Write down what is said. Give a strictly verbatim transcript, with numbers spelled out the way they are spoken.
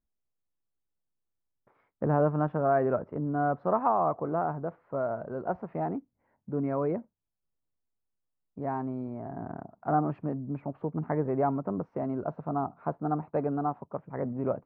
الهدف اللي انا شغال عليه دلوقتي ان بصراحه كلها اهداف آه، للاسف يعني دنيويه. يعني آه، انا مش مد- مش مبسوط من حاجه زي دي عامه، بس يعني للاسف انا حاسس ان انا محتاج ان انا افكر في الحاجات دي دلوقتي.